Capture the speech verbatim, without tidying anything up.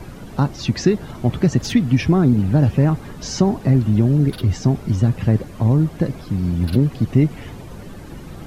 à succès. En tout cas, cette suite du chemin, il va la faire sans Elle de Jong et sans Isaac Red Holt qui vont quitter